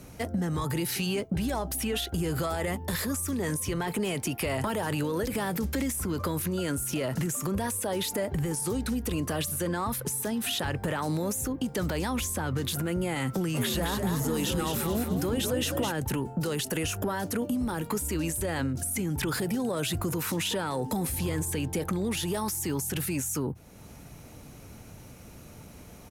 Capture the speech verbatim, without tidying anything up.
mamografia, biópsias e agora ressonância magnética. Horário alargado para sua conveniência. De segunda a sexta, das oito e trinta às dezanove, sem fechar para almoço e também aos sábados de manhã. Ligue já no dois nove um, dois dois quatro, dois três quatro e marque o seu exame. Centro Radiológico do Funchal. Confiança e tecnologia ao seu serviço.